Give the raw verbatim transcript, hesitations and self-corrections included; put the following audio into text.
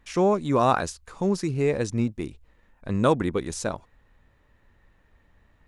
Sure, you are as cozy here as need be, and nobody but yourself.